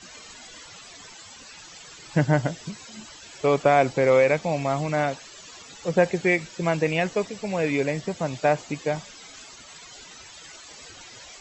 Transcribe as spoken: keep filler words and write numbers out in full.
Total, pero era como más una, o sea, que se, se mantenía el toque como de violencia fantástica.